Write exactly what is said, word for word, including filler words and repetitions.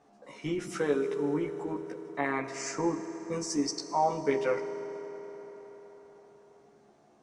He felt we could and should insist on better.